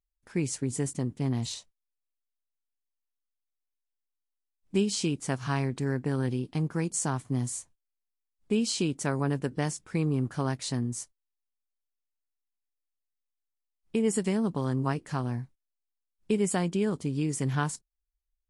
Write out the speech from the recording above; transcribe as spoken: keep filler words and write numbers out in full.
Crease-resistant finish. These sheets have higher durability and great softness. These sheets are one of the best premium collections. It is available in white color. It is ideal to use in hospitals.